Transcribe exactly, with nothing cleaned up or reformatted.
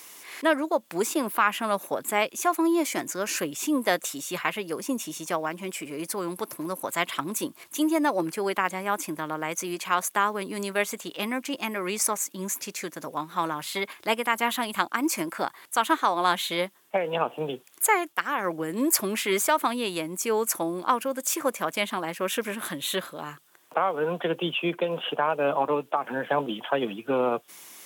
那如果不幸发生了火灾，消防业选择水性的体系还是油性体系，就完全取决于作用不同的火灾场景。今天呢，我们就为大家邀请到了来自于 Charles Darwin University Energy and Resource Institute 的王浩老师，来给大家上一堂安全课。早上好，王老师。哎，你好，辛迪。在达尔文从事消防业研究，从澳洲的气候条件上来说，是不是很适合啊？达尔文这个地区跟其他的澳洲大城市相比，它有一个